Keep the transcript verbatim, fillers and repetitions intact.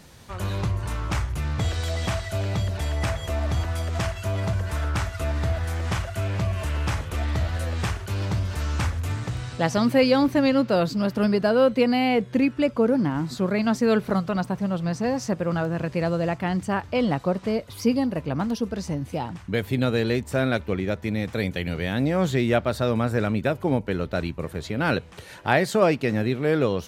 Las once y once minutos. Nuestro invitado tiene triple corona. Su reino ha sido el frontón hasta hace unos meses, pero una vez retirado de la cancha, en la corte siguen reclamando su presencia. Vecino de Leiza, en la actualidad tiene treinta y nueve años y ya ha pasado más de la mitad como pelotari profesional. A eso hay que añadirle los